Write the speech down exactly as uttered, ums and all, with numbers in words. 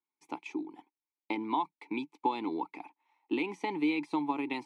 Stationen. En mack mitt på en åker. Längs en väg som var i den